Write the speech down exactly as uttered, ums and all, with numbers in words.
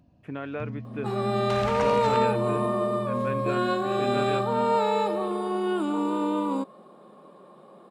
Finaller bitti. Yalta geldi. Yani bence artık bir şeyler yaptı.